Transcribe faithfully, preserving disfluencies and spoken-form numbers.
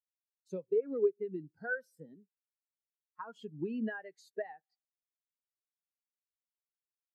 So if they were with him in person, how should we not expect